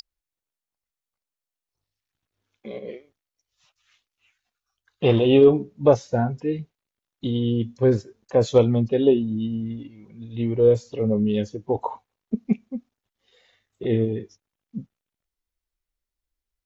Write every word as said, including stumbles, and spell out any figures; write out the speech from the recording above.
Eh, He leído bastante y pues casualmente leí un libro de astronomía hace poco. Eh,